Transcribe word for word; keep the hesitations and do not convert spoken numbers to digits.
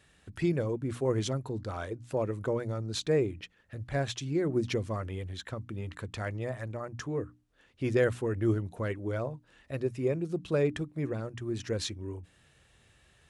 Peppino, before his uncle died, thought of going on the stage and passed a year with Giovanni and his company in Catania and on tour. He therefore knew him quite well, and at the end of the play took me round to his dressing room.